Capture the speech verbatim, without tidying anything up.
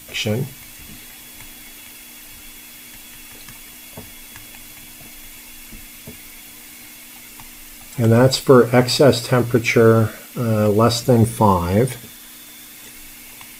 action. And that's for excess temperature uh, less than five.